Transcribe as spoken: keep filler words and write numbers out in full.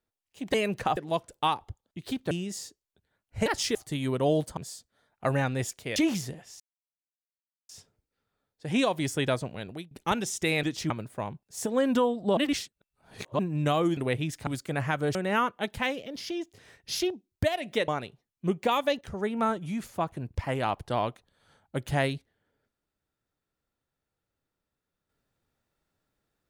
Keep the handcuff locked up. You keep the keys. Hit that shift to you at all times around this kid. Jesus. So he obviously doesn't win. We understand that she's coming from. Cylindal, look, I know where he's coming. Was going to have her shown out, okay? And she's she better get money. Mugabe, Karima, you fucking pay up, dog. Okay?